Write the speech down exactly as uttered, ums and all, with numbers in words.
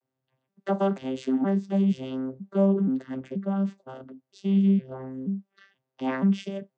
The location was Beijing Golden Country Golf Club, Xizhiren Township,